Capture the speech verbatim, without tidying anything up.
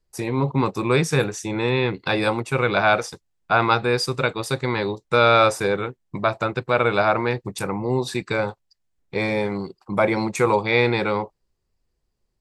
Sí mismo, como tú lo dices, el cine ayuda mucho a relajarse. Además de eso, otra cosa que me gusta hacer bastante para relajarme es escuchar música. Em, varía mucho los géneros.